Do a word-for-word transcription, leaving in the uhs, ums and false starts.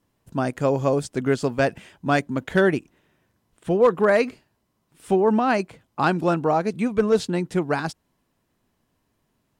my co-host, the Grizzle vet, Mike McCurdy. For Greg, for Mike, I'm Glenn Brockett. You've been listening to Rast.